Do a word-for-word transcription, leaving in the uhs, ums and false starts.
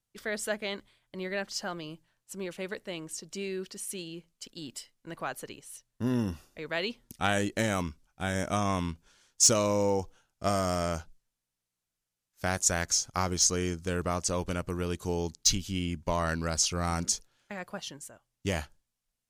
for a second, and you're going to have to tell me some of your favorite things to do, to see, to eat in the Quad Cities. Mm. Are you ready? I am. I um. So, uh, Fat Sacks, obviously, they're about to open up a really cool tiki bar and restaurant. I got questions, though. Yeah.